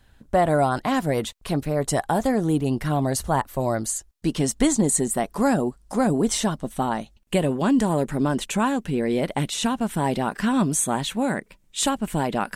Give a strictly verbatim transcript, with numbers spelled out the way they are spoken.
Better on average compared to other leading commerce platforms. Because businesses that grow, grow with Shopify. Get a one dollar per month trial period at shopify.com slash work. Shopify.com